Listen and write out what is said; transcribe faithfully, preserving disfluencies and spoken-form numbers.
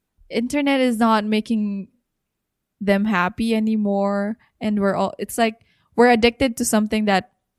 internet is not making them happy anymore, and we're all it's like we're addicted to something that